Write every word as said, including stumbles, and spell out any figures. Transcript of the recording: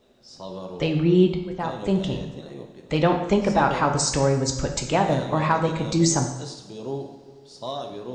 They read without thinking. They don't think about how the story was put together or how they could do something.